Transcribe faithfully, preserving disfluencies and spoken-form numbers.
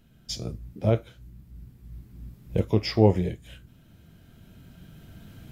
tak? Jako człowiek.